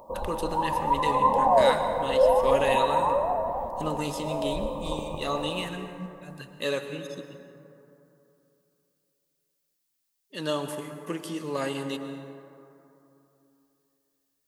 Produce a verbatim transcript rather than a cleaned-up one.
Por toda a minha família vir pra cá, mas fora ela, eu não conheci ninguém e ela nem era nada, era conhecida. Não, foi porque lá em